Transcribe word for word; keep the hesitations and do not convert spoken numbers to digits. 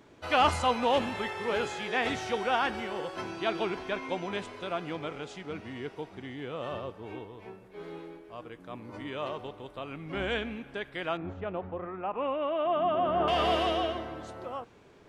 Casa un hondo y cruel silencio huraño, y al golpear como un extraño me recibe el viejo criado. Habré cambiado totalmente que el anciano por la voz.